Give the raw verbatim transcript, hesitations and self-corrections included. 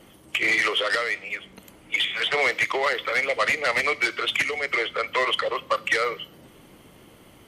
que los haga venir. Y si en este momentico vas a estar en la Marina, a menos de tres kilómetros están todos los carros parqueados.